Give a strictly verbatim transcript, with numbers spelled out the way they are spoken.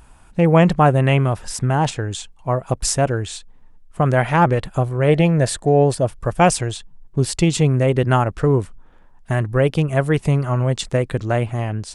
They went by the name of smashers or upsetters, from their habit of raiding the schools of professors whose teaching they did not approve, and breaking everything on which they could lay hands.